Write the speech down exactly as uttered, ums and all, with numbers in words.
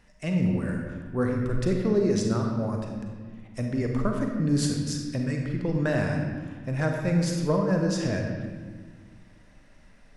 anywhere where he particularly is not wanted, and be a perfect nuisance and make people mad and have things thrown at his head.